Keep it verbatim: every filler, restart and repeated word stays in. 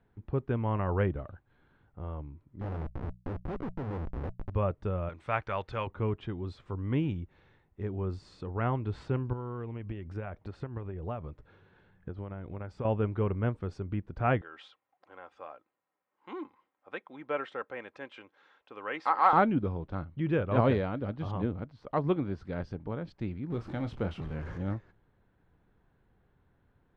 put them on our radar. Um, but uh, in fact, I'll tell Coach, it was for me, it was around December. Let me be exact. December the eleventh is when I when I saw them go to Memphis and beat the Tigers, and I thought, hmm, I think we better start paying attention to the Racers. I, I knew the whole time. You did? Okay. Oh yeah, I, I just uh-huh. knew. I just I was looking at this guy. I said, boy, that's Steve. He looks kind of special there, you know.